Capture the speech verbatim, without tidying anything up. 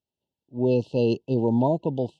with a, a remarkable